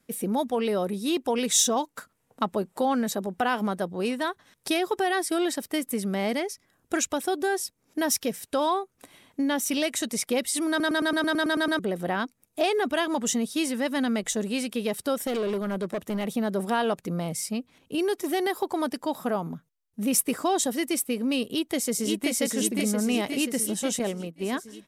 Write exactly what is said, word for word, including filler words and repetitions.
θυμώ, πολύ οργή, πολύ σοκ από εικόνες, από πράγματα που είδα και έχω περάσει όλες αυτές τις μέρες προσπαθώντας να σκεφτώ, να συλλέξω τις σκέψεις μου, να, να, να, να, να, να, να, να πλευρά. Ένα πράγμα που συνεχίζει βέβαια να με εξοργίζει και γι' αυτό θέλω λίγο να το πω από την αρχή, να το βγάλω από τη μέση, είναι ότι δεν έχω κομματικό χρώμα. Δυστυχώς αυτή τη στιγμή είτε σε συζητήσεις στην κοινωνία είτε στα social media